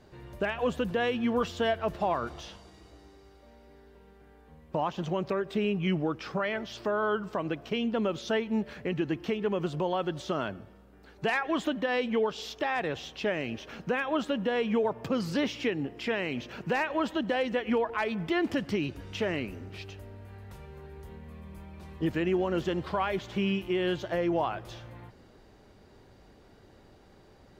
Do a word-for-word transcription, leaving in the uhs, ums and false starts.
That was the day you were set apart. Colossians one thirteen, you were transferred from the kingdom of Satan into the kingdom of his beloved Son. That was the day your status changed. That was the day your position changed. That was the day that your identity changed. If anyone is in Christ, he is a what?